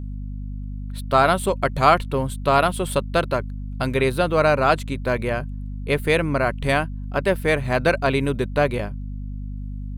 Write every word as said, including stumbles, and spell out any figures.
ਸਤਾਰਾਂ ਸੌ ਅਠਾਹਠ ਤੋਂ ਸਤਾਰਾਂ ਸੌ ਸੱਤਰ ਤੱਕ ਅੰਗਰੇਜ਼ਾਂ ਦੁਆਰਾ ਰਾਜ ਕੀਤਾ ਗਿਆ, ਇਹ ਫਿਰ ਮਰਾਠਿਆਂ ਅਤੇ ਫਿਰ ਹੈਦਰ ਅਲੀ ਨੂੰ ਦਿੱਤਾ ਗਿਆ।